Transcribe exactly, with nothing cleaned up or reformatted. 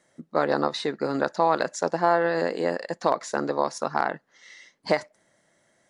början av tjugohundratalet. Så det här är ett tag sedan det var så här hett